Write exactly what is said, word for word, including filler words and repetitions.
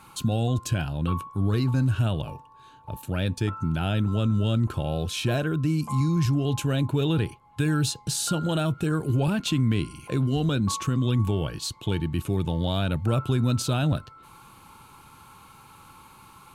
small town of Raven Hollow, a frantic nine one one call shattered the usual tranquility. "There's someone out there watching me," a woman's trembling voice pleaded before the line abruptly went silent.